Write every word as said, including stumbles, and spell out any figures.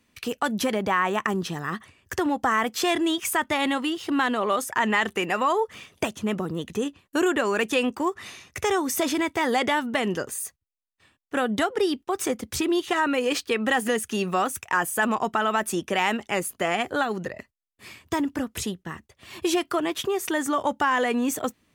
od Jedediah Angela, k tomu pár černých saténových Manolos a Nartinovou, teď nebo nikdy, rudou rtěnku, kterou seženete leda v Bendls. Pro dobrý pocit přimícháme ještě brazilský vosk a samoopalovací krém Estée Lauder. Ten pro případ, že konečně slezlo opálení z